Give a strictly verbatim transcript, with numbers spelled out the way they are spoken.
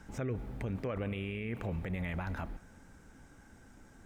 สรุปผลตรวจวันนี้ผมเป็นยังไงบ้างครับ